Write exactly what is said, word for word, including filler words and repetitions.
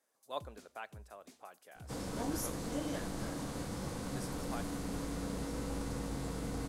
Welcome to the Pack Mentality Podcast. This is the podcast.